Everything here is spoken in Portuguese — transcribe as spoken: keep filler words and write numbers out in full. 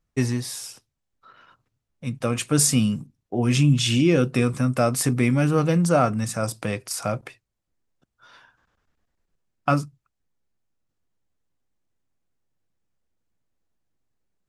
vezes. Então, tipo assim, hoje em dia eu tenho tentado ser bem mais organizado nesse aspecto, sabe? As-